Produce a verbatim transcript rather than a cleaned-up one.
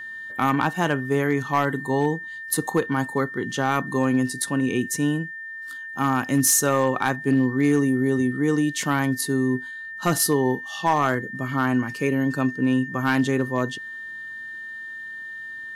Um, I've had a very hard goal to quit my corporate job going into twenty eighteen. Uh, and so I've been really, really, really trying to hustle hard behind my catering company, behind J Duvall.